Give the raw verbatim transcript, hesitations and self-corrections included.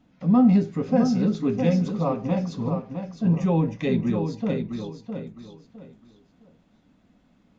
Among his professors were James Clerk Maxwell and George Gabriel Stokes.